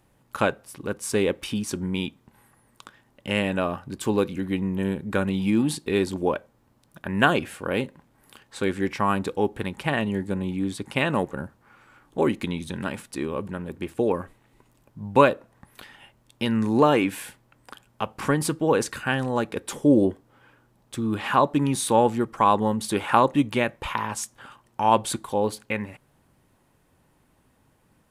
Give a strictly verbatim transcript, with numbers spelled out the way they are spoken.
cut, let's say, a piece of meat. And uh, the tool that you're gonna, gonna use is what? A knife, right? So if you're trying to open a can, you're gonna use a can opener. Or you can use a knife too. I've done it before. But in life, a principle is kind of like a tool to helping you solve your problems, to help you get past obstacles and